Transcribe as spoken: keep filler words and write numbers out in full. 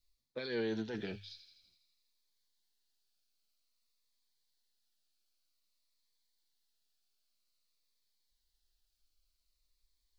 Dale, ve, te toca.